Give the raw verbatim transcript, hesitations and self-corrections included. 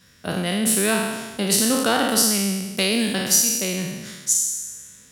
og den anden fører. Men hvis man nu gør det på sådan en bane, en repetitbane,